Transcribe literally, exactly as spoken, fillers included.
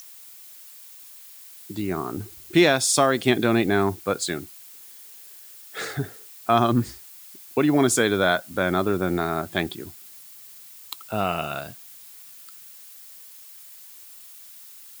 Dion. P S. Sorry, can't donate now, but soon. um, what do you want to say to that, Ben, other than uh, thank you? Uh,